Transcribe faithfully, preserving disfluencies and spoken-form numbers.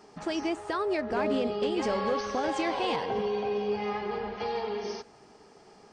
Play this song, your guardian angel will close your hand.